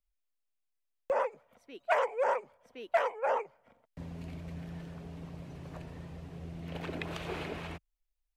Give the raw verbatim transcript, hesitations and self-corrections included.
Speak. Speak.